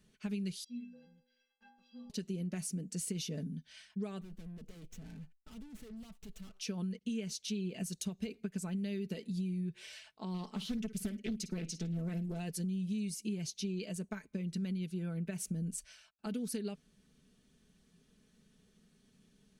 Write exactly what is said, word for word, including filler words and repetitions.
having the human at the heart of the investment decision rather than the data. I'd also love to touch on E S G as a topic, because I know that you are one hundred percent integrated in your own words and you use E S G as a backbone to many of your investments. I'd also love